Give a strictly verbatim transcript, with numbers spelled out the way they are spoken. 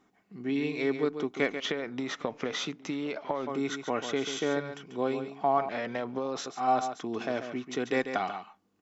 Being able to capture this complexity, all these conversations going on enables us to have richer data.